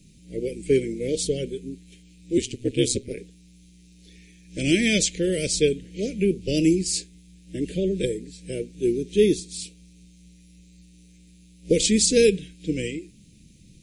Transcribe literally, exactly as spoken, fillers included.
I wasn't feeling well, so I didn't wish to participate. And I asked her, I said, what do bunnies and colored eggs have to do with Jesus? What she said to me